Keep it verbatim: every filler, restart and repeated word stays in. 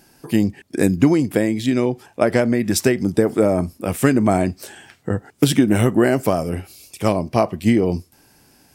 working and doing things, you know, like I made the statement that uh, a friend of mine, her, excuse me, her grandfather, she called him Papa Gill,